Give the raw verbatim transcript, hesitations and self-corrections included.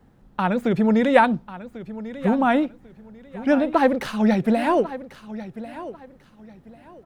อ่านหนังสือพิมพ์วันนี้หรือยังอ่านหนังสือพิมพ์วันนี้หรือยังรู้ไหมเรื่องนั้นกลายเป็นข่าวใหญ่ไปแล้วกลายเป็นข่าวใหญ่ไปแล้วกลายเป็นข่าวใหญ่ไปแล้ว